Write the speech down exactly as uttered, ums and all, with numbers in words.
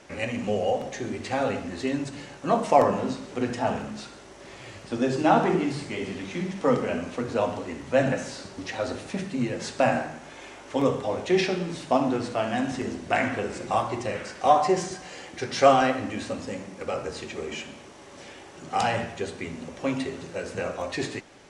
anymore to Italian museums, not foreigners, but Italians. So there's now been instigated a huge program, for example, in Venice, which has a fifty-year span, full of politicians, funders, financiers, bankers, architects, artists, to try and do something about that situation. And I've just been appointed as their artistic